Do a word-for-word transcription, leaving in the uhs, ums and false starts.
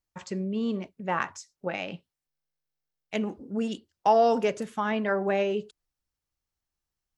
to mean that way. And we all get to find our way